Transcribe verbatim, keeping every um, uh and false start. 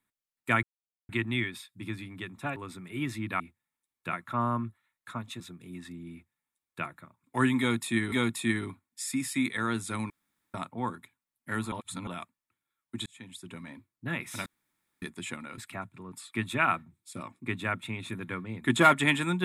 Got good news, because you can get in touch with consciousism a z dot com, consciousism a z dot com. Or you can go to go to c c arizona dot org. Arizona out, we just changed the domain. Nice. And I hit the show notes. Capital. Good job. So good job changing the domain. Good job changing the